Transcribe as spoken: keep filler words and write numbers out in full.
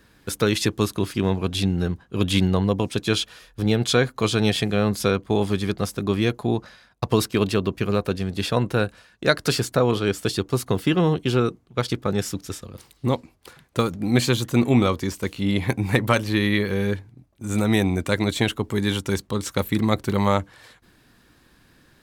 staliście polską firmą rodzinnym, rodzinną, no bo przecież w Niemczech korzenie sięgające połowy dziewiętnastego wieku, a polski oddział dopiero lata dziewięćdziesiąte. Jak to się stało, że jesteście polską firmą i że właśnie pan jest sukcesorem? No, to myślę, że ten umlaut jest taki najbardziej y, znamienny, tak? No ciężko powiedzieć, że to jest polska firma, która ma